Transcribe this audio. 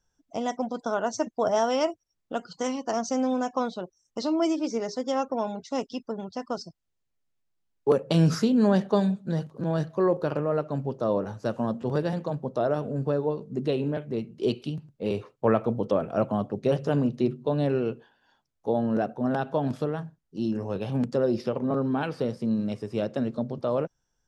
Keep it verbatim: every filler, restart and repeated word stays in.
En la computadora se pueda ver lo que ustedes están haciendo en una consola. Eso es muy difícil, eso lleva como muchos equipos y muchas cosas. Pues en sí no es, con, no es, no es colocarlo a la computadora. O sea, cuando tú juegas en computadora un juego de gamer de X es por la computadora. Ahora, cuando tú quieres transmitir con, el, con, la, con la consola y lo juegas en un televisor normal, o sea, sin necesidad de tener computadora,